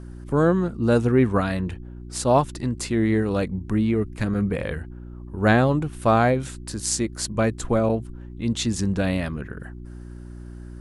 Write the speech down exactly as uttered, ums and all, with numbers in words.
Firm, leathery rind, soft interior like brie or camembert, round five to six by twelve inches in diameter.